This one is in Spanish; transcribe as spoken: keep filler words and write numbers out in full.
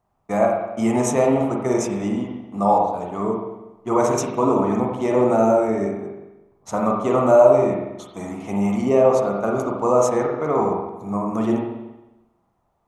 ¿ya? Y en ese año fue que decidí, no, o sea, yo, yo voy a ser psicólogo, yo no quiero nada de, o sea, no quiero nada de, pues, de ingeniería, o sea, tal vez lo puedo hacer, pero no, no,